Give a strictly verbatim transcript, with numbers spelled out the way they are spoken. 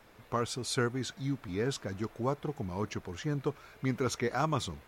Parcel Service U P S cayó cuatro coma ocho por ciento, mientras que Amazon